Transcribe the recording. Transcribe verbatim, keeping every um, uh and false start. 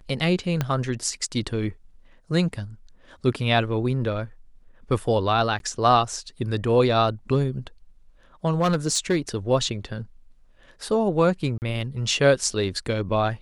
In eighteen sixty-two, Lincoln, looking out of a window, before lilacs last in the dooryard bloomed, on one of the streets of Washington, saw a working man in shirt sleeves go by.